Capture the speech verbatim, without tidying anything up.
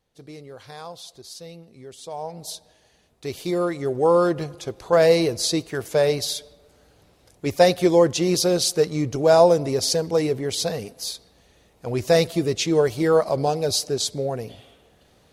to be in your house, to sing your songs, to hear your word, to pray and seek your face. We thank you, Lord Jesus, that you dwell in the assembly of your saints. And we thank you that you are here among us this morning.